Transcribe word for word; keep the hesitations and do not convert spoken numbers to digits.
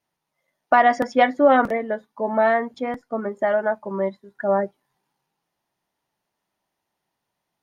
Para saciar su hambre, los comanches comenzaron a comer sus caballos.